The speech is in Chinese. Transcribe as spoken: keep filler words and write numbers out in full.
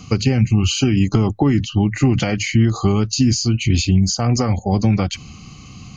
的建筑是一个贵族住宅区和祭司举行丧葬活动的。